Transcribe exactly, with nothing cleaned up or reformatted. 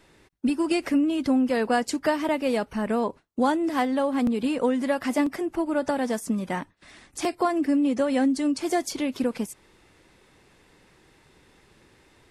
미국의 금리 동결과 주가 하락의 여파로 원 달러 환율이 올 들어 가장 큰 폭으로 떨어졌습니다. 채권 금리도 연중 최저치를 기록했습니다.